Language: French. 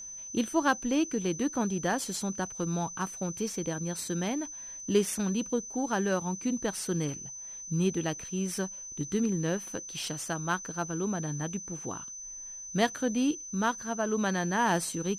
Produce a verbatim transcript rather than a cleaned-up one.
Il faut rappeler que les deux candidats se sont âprement affrontés ces dernières semaines, laissant libre cours à leur rancune personnelle, née de la crise de deux mille neuf qui chassa Marc Ravalomanana du pouvoir. Mercredi, Marc Ravalomanana a assuré